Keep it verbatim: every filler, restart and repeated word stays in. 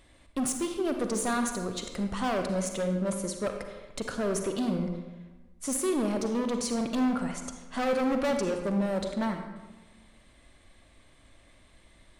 In speaking of the disaster which had compelled Mister and Missus Rook to close the inn, Cecilia had alluded to an inquest held on the body of the murdered man.